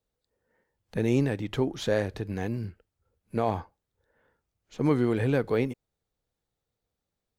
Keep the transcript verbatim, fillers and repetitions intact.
Den ene af de to sagde til den anden, Nå, så må vi vel hellere gå ind.